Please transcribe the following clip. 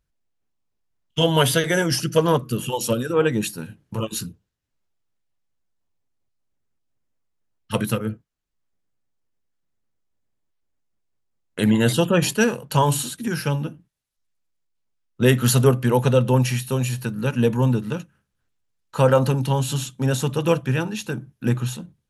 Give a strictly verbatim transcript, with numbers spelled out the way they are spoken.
Son maçta gene üçlük falan attı. Son saniyede öyle geçti. Brunson. Tabii tabii. E Minnesota işte Towns'suz gidiyor şu anda. Lakers'a dört bir. O kadar Doncic Doncic dediler. LeBron dediler. Karl Anthony Towns'suz Minnesota dört bir yendi işte Lakers'ı.